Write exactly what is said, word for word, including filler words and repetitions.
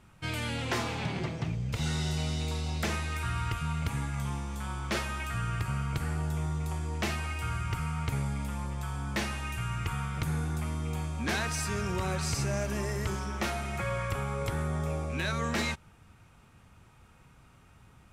Nights in white satin, never read